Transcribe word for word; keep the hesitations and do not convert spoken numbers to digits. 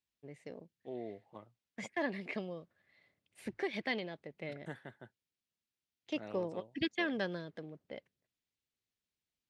ですよ。おお、はい。そしたらなんかもう、すっごい下手になってて。結構忘なるほど。れちゃうんだなと思って。